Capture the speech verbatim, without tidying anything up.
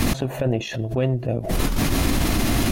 to finish on window.